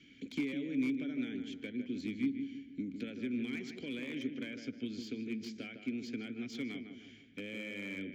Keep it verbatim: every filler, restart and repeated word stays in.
que é o Enem Paraná. A gente espera, inclusive, trazer mais colégio para essa posição de destaque no cenário nacional. É,